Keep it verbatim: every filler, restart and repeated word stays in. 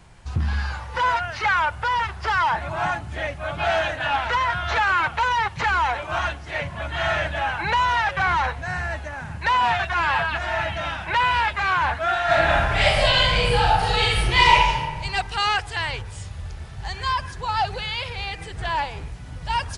Belcher! Belcher! They want it for murder! Belcher! Belcher! They want it for murder! Murder! Murder! Murder! Murder! Murder! Britain is up to its neck in apartheid. And that's why we're here today. That's